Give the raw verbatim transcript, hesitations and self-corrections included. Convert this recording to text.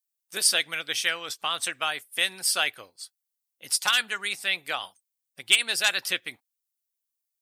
This segment of the show is sponsored by Finn Cycles. It's time to rethink golf. The game is at a tipping point.